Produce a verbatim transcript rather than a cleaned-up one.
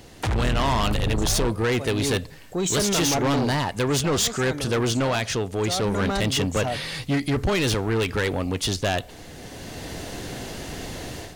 went on, and it was so great that we said, let's just run that. There was no script, there was no actual voiceover intention, but your, your point is a really great one, which is that